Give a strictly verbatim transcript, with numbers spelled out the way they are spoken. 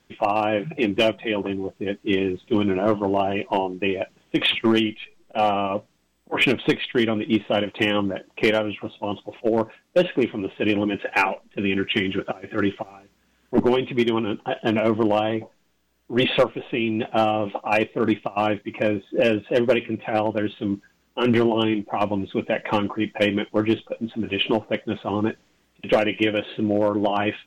five, and dovetailing with it is doing an overlay on the sixth Street, uh, portion of sixth Street on the east side of town that K D O T is responsible for, basically from the city limits out to the interchange with I thirty-five. We're going to be doing an, an overlay resurfacing of I thirty-five because, as everybody can tell, there's some underlying problems with that concrete pavement. We're just putting some additional thickness on it to try to give us some more life